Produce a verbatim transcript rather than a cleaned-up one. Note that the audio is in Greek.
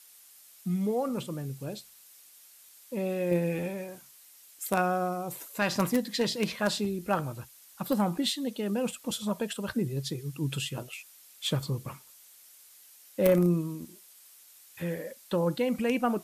μόνο στο main quest, ε, θα, θα αισθανθεί ότι ξέρεις, έχει χάσει πράγματα. Αυτό θα μου πεις είναι και μέρος του πώς θα να παίξει το παιχνίδι, έτσι, ούτως ή άλλως, σε αυτό το πράγμα. Ε, ε, το gameplay είπαμε ότι